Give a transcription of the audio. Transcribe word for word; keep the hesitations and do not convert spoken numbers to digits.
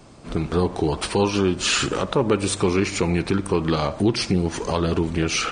w tym roku otworzyć, a to będzie z korzyścią nie tylko dla uczniów, ale również